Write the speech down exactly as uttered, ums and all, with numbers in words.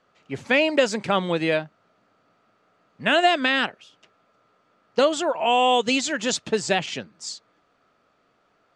Your fame doesn't come with you. None of that matters. Those are all, these are just possessions.